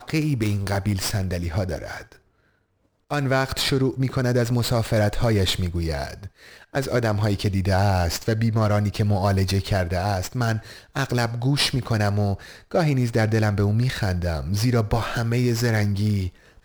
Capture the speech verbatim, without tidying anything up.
علاقه‌ای به این قبیل صندلی ها دارد. آن وقت شروع می کند از مسافرت هایش می گوید، از آدم هایی که دیده است و بیمارانی که معالجه کرده است. من اغلب گوش می کنم و گاهی نیز در دلم به او می خندم، زیرا با همه زرنگی